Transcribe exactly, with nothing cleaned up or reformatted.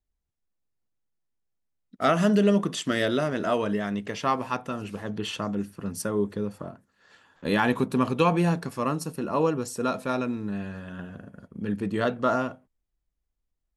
انا الحمد لله ما كنتش ميال لها من الاول، يعني كشعب حتى مش بحب الشعب الفرنساوي وكده. ف يعني كنت مخدوع بيها كفرنسا في الاول، بس لا فعلا آه، من الفيديوهات بقى.